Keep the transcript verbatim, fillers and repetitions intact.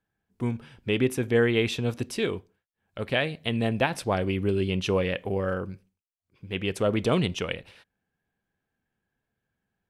Boom. Maybe it's a variation of the two. Okay. And then that's why we really enjoy it, or maybe it's why we don't enjoy it.